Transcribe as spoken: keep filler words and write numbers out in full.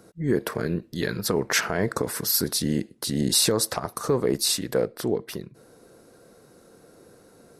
乐团演奏柴可夫斯基及肖斯塔科维奇的作品。